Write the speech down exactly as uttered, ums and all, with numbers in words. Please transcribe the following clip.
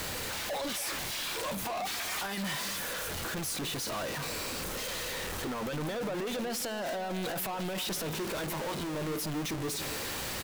Und war ein künstliches Ei. Genau, wenn du mehr über Legemester ähm, erfahren möchtest, dann klicke einfach unten, wenn du jetzt in YouTube bist,